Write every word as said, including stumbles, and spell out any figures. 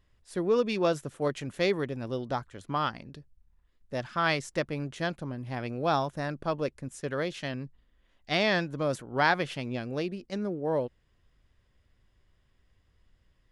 Sir Willoughby was the fortune favourite in the little doctor's mind. That high-stepping gentleman having wealth and public consideration, and the most ravishing young lady in the world.